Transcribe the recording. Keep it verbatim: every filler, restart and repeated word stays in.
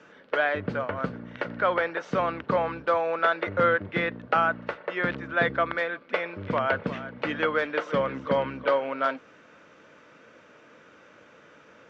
right on. Cause when the sun come down and the earth get hot, the earth is like a melting pot. Till when the sun come down and